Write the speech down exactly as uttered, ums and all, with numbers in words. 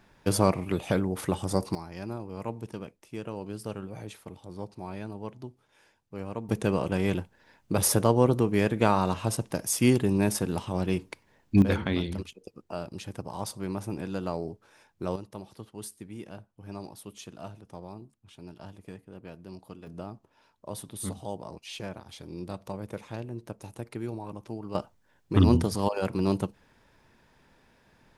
يظهر الحلو في لحظات معينة، ويا رب تبقى كتيرة، وبيظهر الوحش في لحظات معينة برضو، ويا رب تبقى قليلة. بس ده برضو بيرجع على حسب تأثير الناس اللي حواليك. ده فاهم؟ ما انت حقيقي. مش هتبقى مش هتبقى عصبي مثلا إلا لو لو انت محطوط وسط بيئة. وهنا ما اقصدش الأهل طبعا، عشان الأهل كده كده بيقدموا كل الدعم. اقصد مم. الصحاب او الشارع، عشان ده بطبيعة الحال انت بتحتك بيهم على طول بقى، من وانت مم. صغير، من وانت